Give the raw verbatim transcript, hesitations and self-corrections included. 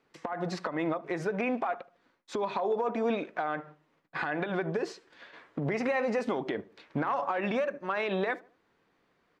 part which is coming up is the green part. So how about you will uh, handle with this? Basically I will just know, okay, now earlier my left